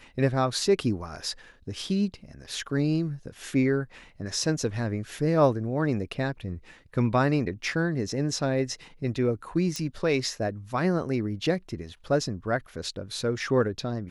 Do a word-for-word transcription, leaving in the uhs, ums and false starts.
and of how sick he was. The heat and the scream, the fear, and a sense of having failed in warning the captain, combining to churn his insides into a queasy place that violently rejected his pleasant breakfast of so short a time